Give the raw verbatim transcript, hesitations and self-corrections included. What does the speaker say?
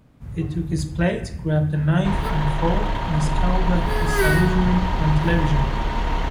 He took his plate, grabbed a knife and fork, and scowled at his sandwich on television.